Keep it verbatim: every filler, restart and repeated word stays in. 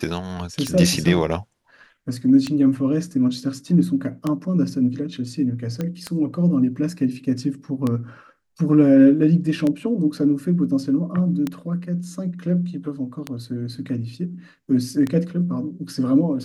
saison C'est qui est ça, c'est décidée, ça. voilà. Parce que Nottingham Forest et Manchester City ne sont qu'à un point d'Aston Villa, Chelsea et Newcastle, qui sont encore dans les places qualificatives pour, euh, pour la, la Ligue des Champions. Donc ça nous fait potentiellement un, deux, trois, quatre, cinq clubs qui peuvent encore euh, se, se qualifier. Euh, c'est- quatre clubs, pardon. Donc c'est vraiment,